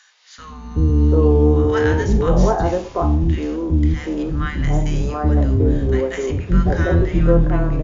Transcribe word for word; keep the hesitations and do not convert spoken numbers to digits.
So, so what other sports what other sports do you have in mind? Let's say you want to, like let's say people come, then you want to bring